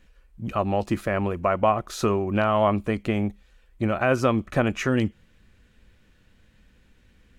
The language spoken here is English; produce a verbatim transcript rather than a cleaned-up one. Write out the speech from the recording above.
a multifamily buy box. So now I'm thinking, you know, as I'm kind of churning